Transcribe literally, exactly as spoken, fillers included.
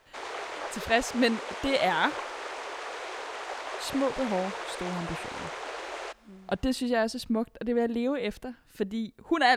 tilfreds, men det er små behov, store ambitioner. Mm. Og det synes jeg er så smukt, og det vil jeg leve efter, fordi hun er